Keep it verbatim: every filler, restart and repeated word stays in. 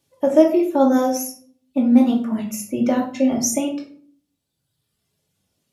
Olivier follows in many points the doctrine of Saint